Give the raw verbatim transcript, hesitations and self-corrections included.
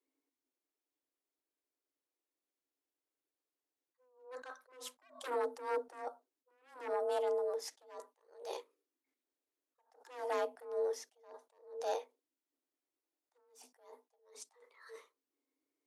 なんか飛行機もともと乗るのも見るのも好きだったので、あと海外行くのも好きだったので、楽しくやってましたね。はい。